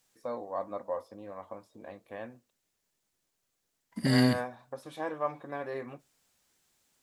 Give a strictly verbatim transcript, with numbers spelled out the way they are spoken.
وقعدنا أربع سنين والّا خمس سنين أيًا كان. إمم. آآ بس مش عارف بقى ممكن نعمل إيه، مم